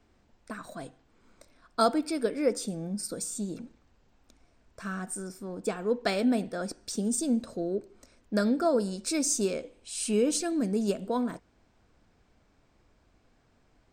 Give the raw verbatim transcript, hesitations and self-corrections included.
大会，而被这个热情所吸引。他自负，假如北美的平信徒能够以这些学生们的眼光来